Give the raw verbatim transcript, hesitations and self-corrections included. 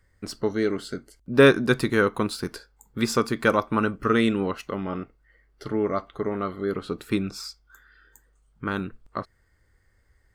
på viruset. Det, det tycker jag är konstigt. Vissa tycker att man är brainwashed om man tror att coronaviruset finns. Men